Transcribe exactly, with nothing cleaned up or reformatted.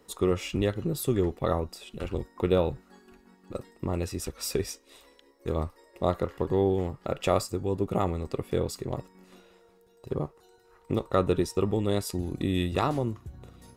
kur aš niekad nesugebu pagauti, aš nežinau kodėl, bet man nesiseka su jais. Tai va, vakar pagavau, arčiausiai tai buvo du gramai nuo trofėjaus, kai matė. Tai va, nu ką darys, dar buvau nuėjęs į Jamon,